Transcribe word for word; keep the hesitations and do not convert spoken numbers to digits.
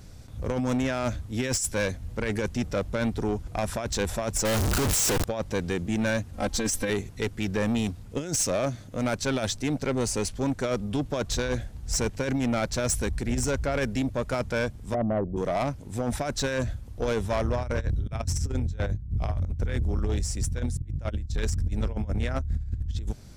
România este pregătită pentru a face față cât se poate de bine acestei epidemii. Însă, în același timp, trebuie să spun că după ce se termină această criză, care din păcate va mai dura, vom face o evaluare la sânge a întregului sistem spitalicesc din România și